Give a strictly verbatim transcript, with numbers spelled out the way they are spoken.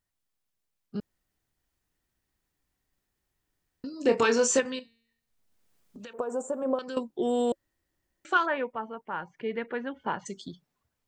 Depois você me, depois você me manda o. Fala aí o passo a passo, que aí depois eu faço aqui.